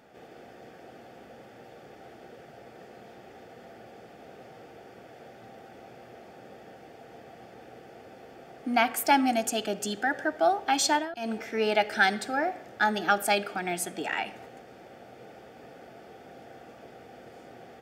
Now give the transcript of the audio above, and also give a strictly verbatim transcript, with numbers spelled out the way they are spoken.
Next, I'm going to take a deeper purple eyeshadow and create a contour on the outside corners of the eye.